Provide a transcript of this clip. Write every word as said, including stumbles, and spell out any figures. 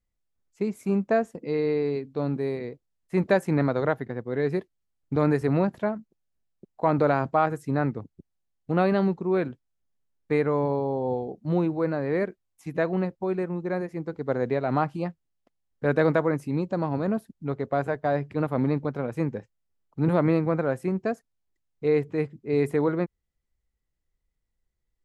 Sí, cintas eh, donde, cintas cinematográficas, se podría decir, donde se muestra cuando las va asesinando. Una vaina muy cruel, pero muy buena de ver. Si te hago un spoiler muy grande, siento que perdería la magia, pero te voy a contar por encimita más o menos lo que pasa cada vez que una familia encuentra las cintas. Cuando una familia encuentra las cintas, este, eh, se vuelven